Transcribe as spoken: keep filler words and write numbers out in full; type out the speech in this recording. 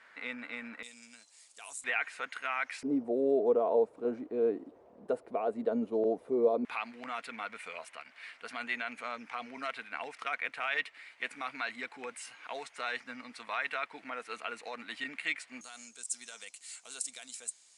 in, in, in ja, auf Werksvertragsniveau oder auf äh, das quasi dann so für ein paar Monate mal beförstern. Dass man denen dann für ein paar Monate den Auftrag erteilt, jetzt mach mal hier kurz auszeichnen und so weiter, guck mal, dass du das alles ordentlich hinkriegst und dann bist du wieder weg. Also dass die gar nicht fest